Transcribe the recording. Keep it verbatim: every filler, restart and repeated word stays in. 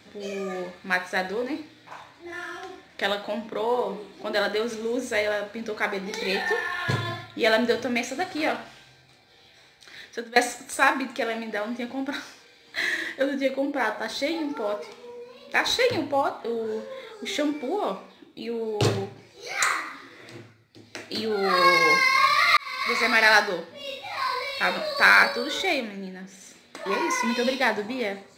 o matizador, né? Que ela comprou, quando ela deu as luzes, aí ela pintou o cabelo de preto. E ela me deu também essa daqui, ó. Se eu tivesse sabido que ela ia me dar, eu não tinha comprado. Eu não tinha comprado, tá cheio um pote. Tá cheio um pote, o, o shampoo, ó. E o... E o... desamarelador. Tá, tá tudo cheio, meninas. E é isso, muito obrigada, Bia.